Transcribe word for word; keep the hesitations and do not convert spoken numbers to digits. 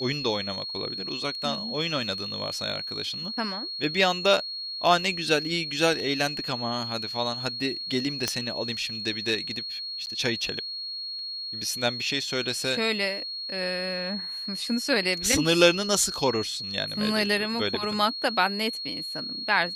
oyun da oynamak olabilir. Hı Uzaktan hı. oyun oynadığını varsay arkadaşınla. Tamam. Ve bir anda aa ne güzel iyi güzel eğlendik ama ha, hadi falan hadi geleyim de seni alayım şimdi de bir de gidip işte çay içelim gibisinden bir şey söylese Şöyle eee, şunu söyleyebilirim. sınırlarını nasıl korursun yani böyle Sınırlarımı böyle bir durum. korumakta ben net bir insanım. Der,